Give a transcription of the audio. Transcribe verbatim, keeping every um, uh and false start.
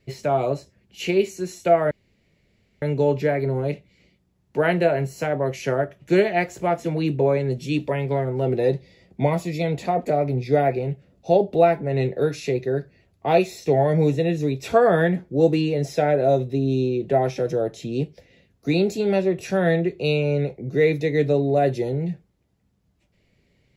Styles, Chase the Star and Gold Dragonoid, Brenda and Cyborg Shark, Good at Xbox and Wii Boy and the Jeep Wrangler Unlimited, Monster Jam Top Dog and Dragon, Holt Blackman and Earthshaker, Ice Storm, who is in his return, will be inside of the Dodge Charger R T. Green Team has returned in Gravedigger the Legend.